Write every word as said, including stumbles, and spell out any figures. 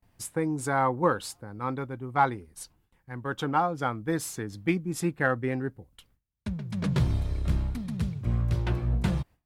things are worse than under the Duvaliers. I'm Bertrand Miles, and this is B B C Caribbean Report.